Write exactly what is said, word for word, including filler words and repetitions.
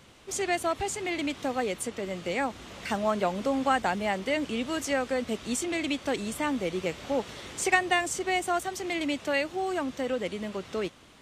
삼십에서 팔십 밀리미터가 예측되는데요. 강원 영동과 남해안 등 일부 지역은 백이십 밀리미터 이상 내리겠고 시간당 십에서 삼십 밀리미터의 호우 형태로 내리는 곳도 있습니다.